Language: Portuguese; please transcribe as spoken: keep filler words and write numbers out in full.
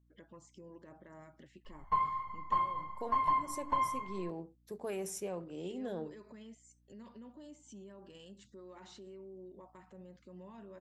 para conseguir um lugar para para ficar. Então, Como que você conseguiu? Tu conhecia alguém? eu, Não. eu conheci, não, não conhecia alguém, tipo, eu achei o, o apartamento que eu moro,